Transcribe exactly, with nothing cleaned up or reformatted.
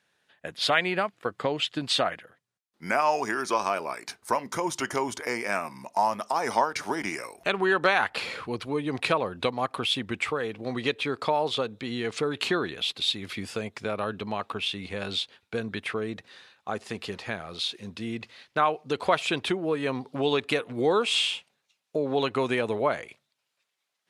and signing up for Coast Insider. Now here's a highlight from Coast to Coast A M on iHeartRadio. And we are back with William Keller, Democracy Betrayed. When we get to your calls, I'd be very curious to see if you think that our democracy has been betrayed. I think it has, indeed. Now, the question too, William, will it get worse or will it go the other way?